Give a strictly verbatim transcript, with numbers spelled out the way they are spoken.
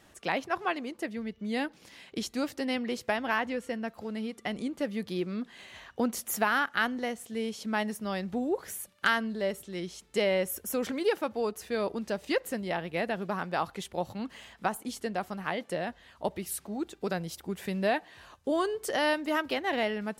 Gleich nochmal im Interview mit mir. Ich durfte nämlich beim Radiosender Krone Hit ein Interview geben und zwar anlässlich meines neuen Buchs, anlässlich des Social-Media-Verbots für unter vierzehnjährige, darüber haben wir auch gesprochen, was ich denn davon halte, ob ich es gut oder nicht gut finde. Und ähm, wir haben generell,